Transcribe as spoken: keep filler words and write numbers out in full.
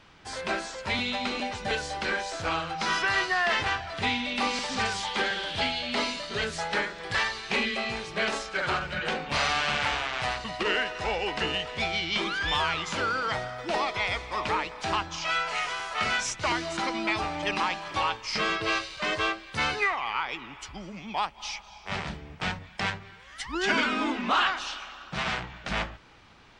Christmas, he's Mister Sun. Sing it! He's Mister Heath Lister. He's Mister Hundred and One. They call me Heath Miser. Whatever I touch starts to melt in my clutch. I'm too much. Too, too much.